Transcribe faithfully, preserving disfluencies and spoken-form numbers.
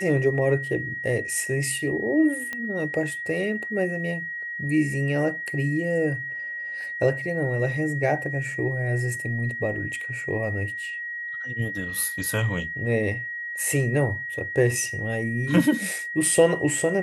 Sim, onde eu moro aqui é, é silencioso na parte do tempo, mas a minha vizinha, ela cria. Ela cria não, ela resgata cachorro, e às vezes tem muito barulho de cachorro à noite. Ai, meu Deus, isso é ruim. É, sim, não, isso é péssimo. Aí o sono, o sono